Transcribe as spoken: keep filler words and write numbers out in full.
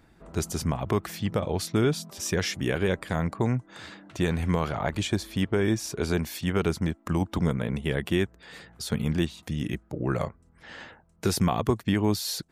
das das Marburg-Fieber auslöst. Sehr schwere Erkrankung, die ein hämorrhagisches Fieber ist, also ein Fieber, das mit Blutungen einhergeht, so ähnlich wie Ebola. Das Marburg-Virus